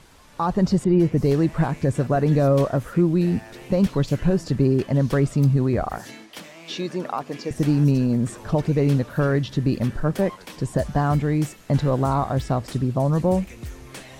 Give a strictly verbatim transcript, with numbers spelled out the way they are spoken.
Authenticity is the daily practice of letting go of who we think we're supposed to be and embracing who we are. Choosing authenticity means cultivating the courage to be imperfect, to set boundaries, and to allow ourselves to be vulnerable.